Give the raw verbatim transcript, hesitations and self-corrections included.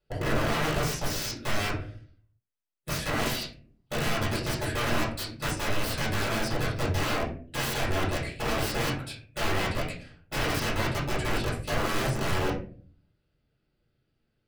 Oder das, das äh, ist für mich, also habe ich das Gefühl gehabt, dass da nicht so eine Reise nach der Dogmatik auswirkt, Dogmatik, aber es hat natürlich auf die Reise